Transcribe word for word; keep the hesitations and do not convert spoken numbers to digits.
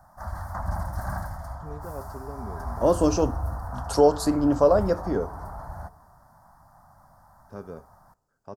Neydi hatırlamıyorum. Ben. Ama sonuçta o throat singing'i falan yapıyor. Tabii.